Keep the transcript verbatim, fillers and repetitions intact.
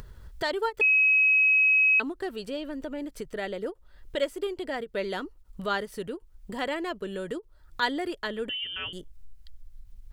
తరువాత ప్రముఖ విజయవంతమైన చిత్రాలలో ప్రెసిడెంట్ గారి పెళ్ళాం, వారసుడు, ఘరానా బుల్లోడు, అల్లరి అల్లుడు ఉన్నాయి.